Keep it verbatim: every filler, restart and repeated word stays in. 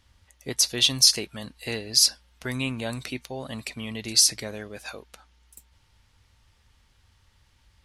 Its vision statement is "Bringing young people and communities together with hope".